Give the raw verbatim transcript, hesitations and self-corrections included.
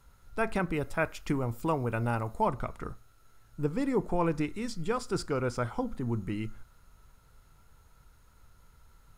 that can be attached to and flown with a nano quadcopter. The video quality is just as good as I hoped it would be,